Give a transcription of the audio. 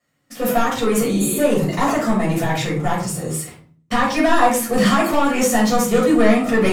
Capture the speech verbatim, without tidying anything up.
For factories that use safe and ethical manufacturing practices. Pack your bags with high-quality essentials you'll be wearing for